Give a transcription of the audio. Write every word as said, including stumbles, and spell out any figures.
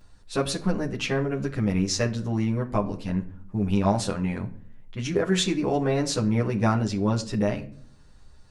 Subsequently, the chairman of the committee said to the leading Republican, whom he also knew, "Did you ever see the old man so nearly gone as he was today?"